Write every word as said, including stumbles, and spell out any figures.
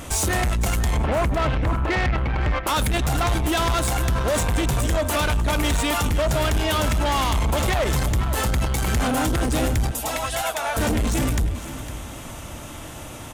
On va choquer avec l'ambiance au studio Baraka Music. On est en joie. Ok. Baraka Music.